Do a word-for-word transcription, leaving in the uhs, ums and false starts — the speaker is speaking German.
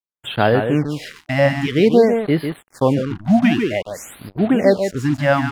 schalten. Äh, die Rede ist von Google Ads. Google Ads sind ja